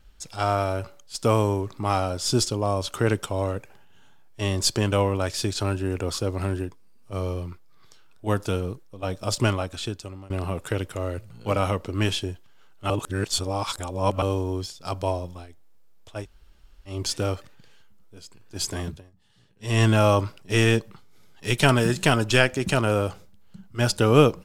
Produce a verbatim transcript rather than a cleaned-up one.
I stole my sister-in-law's credit card and spent over like six hundred or seven hundred um, worth of, like, I spent like a shit ton of money on her credit card yeah. without her permission. And I looked at her, so I got all those. I bought like play game stuff, this this damn thing, and um, it it kind of it kind of jacked, it kind of messed her up.